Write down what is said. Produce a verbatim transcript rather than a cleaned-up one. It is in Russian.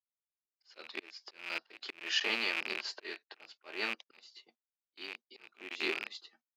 Соответственно, таким решением не достает транспарентности и инклюзивности.